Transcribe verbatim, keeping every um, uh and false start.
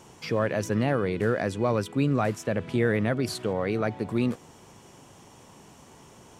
short as the narrator, as well as green lights that appear in every story, like the green